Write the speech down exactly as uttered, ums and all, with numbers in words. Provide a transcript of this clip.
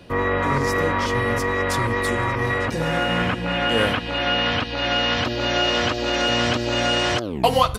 is the chance to do my thing. Yeah. I want the